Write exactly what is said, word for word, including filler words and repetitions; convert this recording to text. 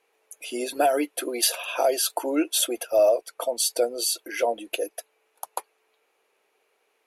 He is married to his high school sweetheart, Constance Jean Duquette.